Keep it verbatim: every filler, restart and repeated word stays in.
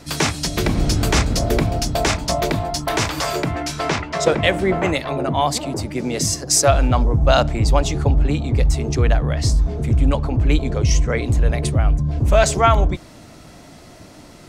So every minute, I'm going to ask you to give me a certain number of burpees. Once you complete, you get to enjoy that rest. If you do not complete, you go straight into the next round. First round will be